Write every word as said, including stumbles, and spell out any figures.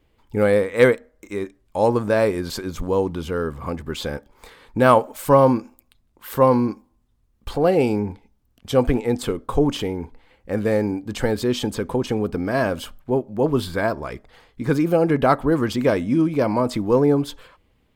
You know, it, it, all of that is is well deserved, one hundred percent. Now, from from playing, jumping into coaching, and then the transition to coaching with the Mavs, what what was that like? Because even under Doc Rivers, you got you, you got Monty Williams.